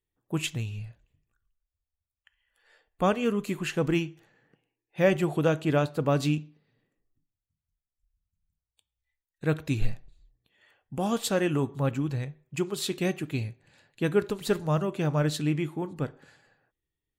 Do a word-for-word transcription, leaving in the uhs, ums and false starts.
کچھ نہیں ہے۔ پانی اور روح کی خوشخبری ہے جو خدا کی راستہ بازی رکھتی ہے۔ بہت سارے لوگ موجود ہیں جو مجھ سے کہہ چکے ہیں کہ اگر تم صرف مانو کہ ہمارے صلیبی خون پر